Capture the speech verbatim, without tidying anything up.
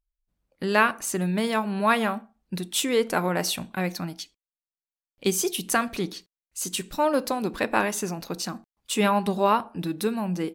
là, c'est le meilleur moyen de tuer ta relation avec ton équipe. Et si tu t'impliques, si tu prends le temps de préparer ces entretiens, tu es en droit de demander